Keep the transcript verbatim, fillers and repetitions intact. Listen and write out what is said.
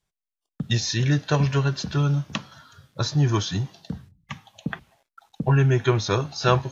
Ici, les torches de redstone, à ce niveau-ci. On les met comme ça, c'est important